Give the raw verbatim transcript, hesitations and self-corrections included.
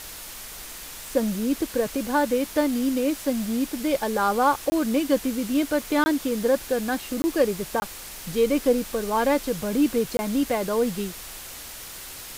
संगीत प्रतिभा दे धनी ने संगीत दे अलावा होरनें गतिविधियें पर ध्यान केंदरत करना शुरू करी दित्ता, जेह्दे करी परोआरै च बड़ी बेचैनी पैदा होई गेई।